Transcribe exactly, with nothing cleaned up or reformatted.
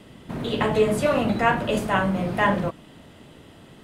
Y atención en C A P está aumentando.